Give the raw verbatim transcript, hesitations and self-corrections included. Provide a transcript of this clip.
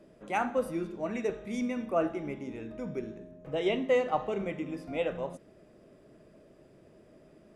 Campus used only the premium quality material to build. The entire upper material is made up of